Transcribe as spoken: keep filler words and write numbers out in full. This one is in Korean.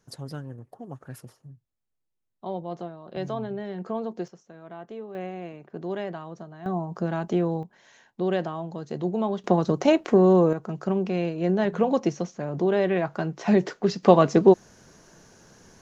저장해놓고 막 그랬었어요. 어, 맞아요. 음, 예전에는 그런 적도 있었어요. 라디오에 그 노래 나오잖아요. 그 라디오 노래 나온 거 이제 녹음하고 싶어가지고 테이프 약간 그런 게 옛날에 그런 것도 있었어요. 노래를 약간 잘 듣고 싶어가지고